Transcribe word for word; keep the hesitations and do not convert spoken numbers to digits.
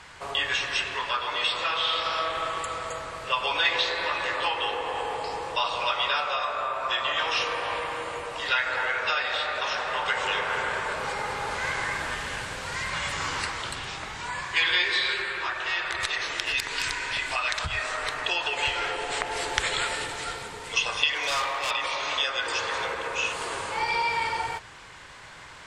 Y de sus protagonistas, la ponéis ante todo bajo la mirada de Dios y la encomendáis a su protección. Él es aquel en quien y para quien todo vive, nos afirma la liturgia de los difuntos.